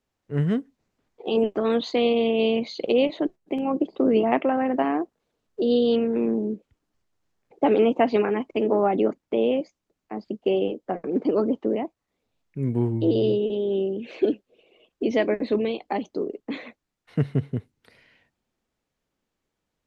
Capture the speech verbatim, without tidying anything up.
Ujú. Entonces, eso tengo que estudiar, la verdad. Y mm, también estas semanas tengo varios test, así que también tengo que estudiar. Bu. Y, y se resume a estudio.